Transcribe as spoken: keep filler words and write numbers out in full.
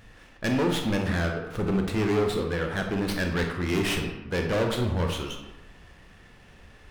And most men have, for the materials of their happiness and recreation, their dogs and horses.